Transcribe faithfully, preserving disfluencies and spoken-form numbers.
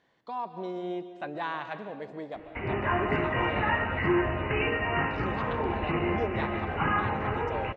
ก็มีสัญญาครับที่ผมไปคุยกับกับลูกค้าไว้คือถ้าหากเรื่องใหญ่ครับขอบคุณมากนะครับที่เจอ